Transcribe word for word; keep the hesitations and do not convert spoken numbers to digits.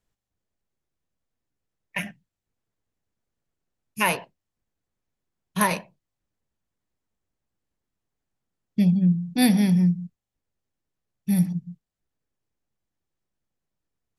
はい。はい。はい。うんうん。うんうんうん。うん